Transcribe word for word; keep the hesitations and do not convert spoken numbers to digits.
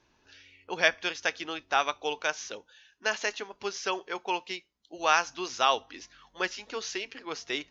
O Raptor está aqui na oitava colocação. Na sétima posição eu coloquei o As dos Alpes, uma skin que eu sempre gostei,